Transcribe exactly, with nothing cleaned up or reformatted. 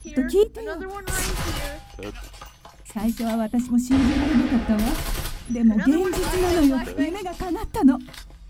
Here, another one right here. 最初は私も信じられなかったわ。でも現実なのよ。夢が叶ったの。